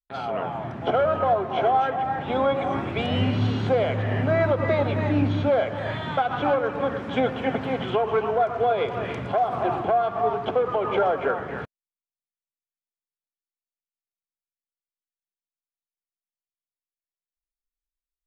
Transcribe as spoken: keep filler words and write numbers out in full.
Turbocharged Buick V six. Little bitty V six. About two hundred fifty-two cubic inches over in the left lane. Puffed and puffed with a turbocharger.